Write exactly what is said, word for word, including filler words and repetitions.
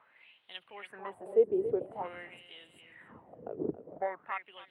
And of course in Mississippi, sweet potatoes is a very popular